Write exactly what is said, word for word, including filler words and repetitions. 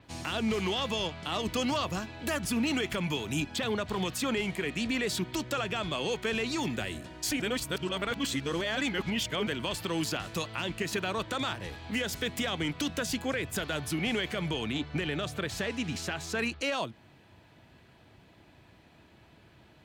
Anno nuovo, auto nuova? Da Zunino e Camboni c'è una promozione incredibile su tutta la gamma Opel e Hyundai. Del vostro usato, anche se da rottamare. Vi aspettiamo in tutta sicurezza da Zunino e Camboni nelle nostre sedi di Sassari e Olbia.